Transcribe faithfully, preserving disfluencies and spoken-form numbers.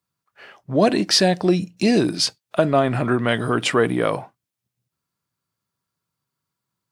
What exactly is a nine hundred megahertz radio?